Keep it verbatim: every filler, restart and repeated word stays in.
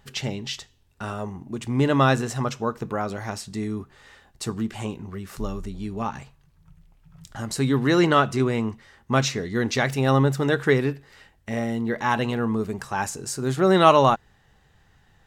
changed, um, which minimizes how much work the browser has to do to repaint and reflow the U I. Um, so you're really not doing much here. You're injecting elements when they're created, and you're adding and removing classes. So there's really not a lot.